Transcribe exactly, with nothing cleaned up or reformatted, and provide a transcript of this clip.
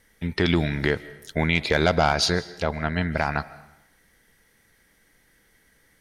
lunghe, uniti alla base da una membrana.